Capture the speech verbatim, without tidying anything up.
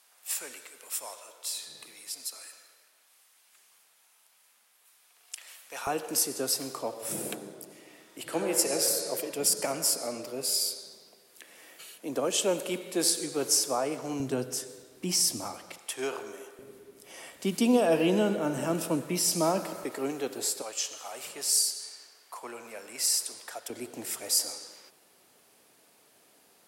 völlig überfordert gewesen sein. Behalten Sie das im Kopf. Ich komme jetzt erst auf etwas ganz anderes. In Deutschland gibt es über zweihundert Bismarck-Türme. Die Dinge erinnern an Herrn von Bismarck, Begründer des Deutschen Reiches, Kolonialist und Katholikenfresser.